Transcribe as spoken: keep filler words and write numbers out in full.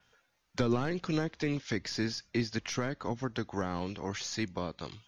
The line connecting fixes is the track over the ground or sea bottom.